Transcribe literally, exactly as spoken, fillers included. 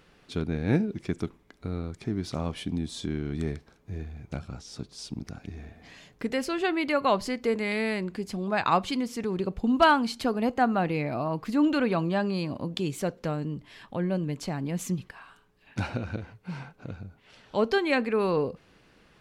전에 이렇게 또 어, 케이비에스 아홉 시 뉴스에 예, 나갔었습니다. 예. 그때 소셜미디어가 없을 때는 그 정말 아홉 시 뉴스를 우리가 본방 시청을 했단 말이에요. 그 정도로 영향력이 있었던 언론 매체 아니었습니까? 어떤 이야기로